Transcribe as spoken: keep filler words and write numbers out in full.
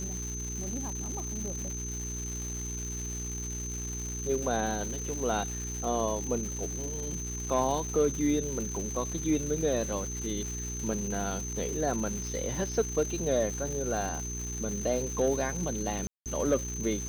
này, muốn đi học lắm mà không được đây. Nhưng mà nói chung là uh, mình cũng có cơ duyên, mình cũng có cái duyên với nghề rồi, thì mình uh, nghĩ là mình sẽ hết sức với cái nghề, coi như là mình đang cố gắng, mình làm nỗ lực vì